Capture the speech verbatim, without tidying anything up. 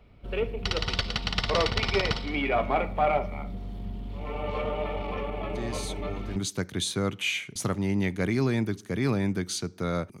trece kilómetros. Prosigue Miramar Parasa. Здесь вот Investec Research сравнение Gorilla Index. Gorilla Index — это